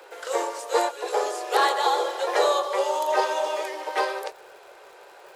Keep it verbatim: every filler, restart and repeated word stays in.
Goes the blues right out of the